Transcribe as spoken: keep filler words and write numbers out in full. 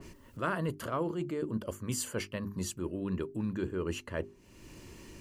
war eine traurige und auf Missverständnis beruhende Ungehörigkeit